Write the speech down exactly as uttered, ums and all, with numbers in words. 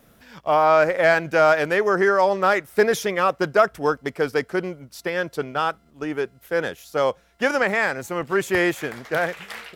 Uh, and, uh, and they were here all night finishing out the ductwork because they couldn't stand to not leave it finished. So give them a hand and some appreciation, okay?